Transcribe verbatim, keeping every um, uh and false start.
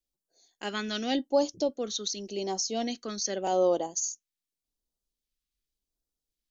Abandonó el puesto por sus inclinaciones conservadoras.